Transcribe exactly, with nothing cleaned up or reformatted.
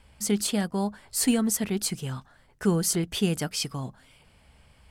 옷을 취하고 수염서를 죽여 그 옷을 피에 적시고